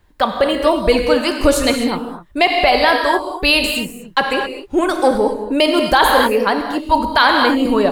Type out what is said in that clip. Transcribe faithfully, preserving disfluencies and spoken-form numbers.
Company ਤੋਂ ਬਿਲਕੁਲ ਵੀ ਖੁਸ਼ ਨਹੀਂ ਹਾਂ। ਮੈਂ ਪਹਿਲਾਂ ਤੋਂ ਪੇਡ ਸੀ ਅਤੇ ਹੁਣ ਉਹ ਮੈਨੂੰ ਦੱਸ ਰਹੇ ਹਨ ਕਿ ਭੁਗਤਾਨ ਨਹੀਂ ਹੋਇਆ।